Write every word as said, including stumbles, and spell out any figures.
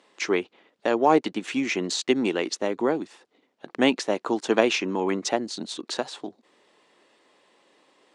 their wider diffusion stimulates their growth and makes their cultivation more intense and successful.